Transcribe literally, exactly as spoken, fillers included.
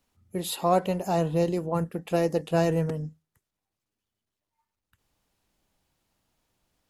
It's hot and I really want to try the dry ramen.